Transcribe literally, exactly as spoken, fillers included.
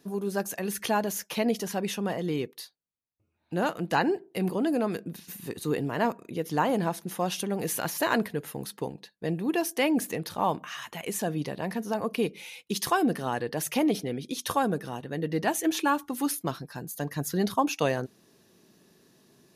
wo du sagst, alles klar, das kenne ich, das habe ich schon mal erlebt. Ne? Und dann, im Grunde genommen, so in meiner jetzt laienhaften Vorstellung, ist das der Anknüpfungspunkt. Wenn du das denkst im Traum, ah, da ist er wieder, dann kannst du sagen, okay, ich träume gerade, das kenne ich nämlich, ich träume gerade. Wenn du dir das im Schlaf bewusst machen kannst, dann kannst du den Traum steuern.